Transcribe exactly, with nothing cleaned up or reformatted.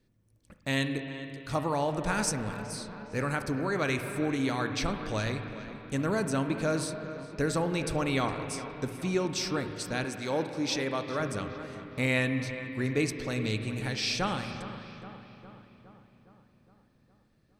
and cover all of the passing lanes. They don't have to worry about a forty-yard chunk play in the red zone because there's only twenty yards. The field shrinks. That is the old cliche about the red zone. And Green Bay's playmaking has shined.